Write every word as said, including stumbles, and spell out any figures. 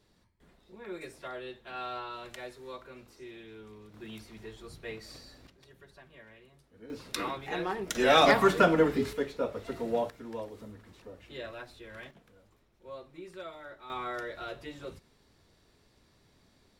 Maybe we get started. Uh, guys, welcome to the U C B Digital Space. This is your first time here, right, Ian? It is. All of you guys? And mine. Yeah. yeah. First time when everything's fixed up. I took a walk through while it was under construction. Yeah, last year, right? Yeah. Well, these are our uh, digital